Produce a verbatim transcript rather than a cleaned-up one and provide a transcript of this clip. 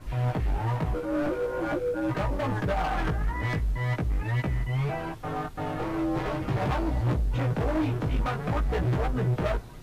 Gangnam Style.